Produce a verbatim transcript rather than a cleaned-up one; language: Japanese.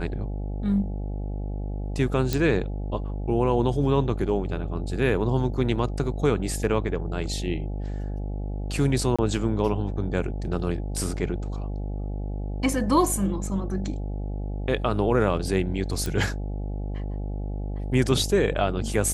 ないのよ。うん。っていう感じで、あ、俺はオナホムなんだけど、みたいな感じで、オナホム君に全く声を似せてるわけでもないし、急にその自分がオナホム君であるって名乗り続けるとか。え、それどうすんのその時。え、あの、俺らは全員ミュートする。ミュートして、あの、気が